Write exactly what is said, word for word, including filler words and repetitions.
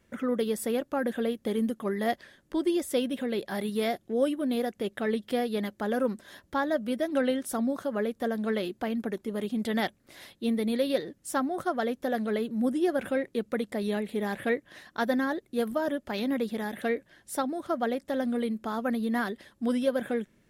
அவர்களுடைய செயற்பாடுகளை தெரிந்து கொள்ள, புதிய செய்திகளை அறிய, ஓய்வு நேரத்தை கழிக்க என பலரும் பல விதங்களில் சமூக வலைத்தளங்களை பயன்படுத்தி வருகின்றனர். இந்த நிலையில் சமூக வலைத்தளங்களை முதியவர்கள் எப்படி கையாள்கிறார்கள், அதனால் எவ்வாறு பயனடைகிறார்கள், சமூக வலைத்தளங்களின் பாவனையினால் முதியவர்கள்